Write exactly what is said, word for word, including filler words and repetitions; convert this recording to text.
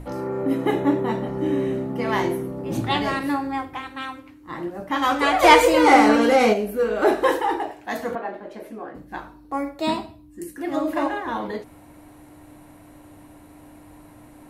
O que mais? Inscreva no meu canal. Ah, no meu canal tá Tia Simone. Lourenço. Faz propaganda pra Tia Simone, fala. Por quê? Se inscreva no canal, né?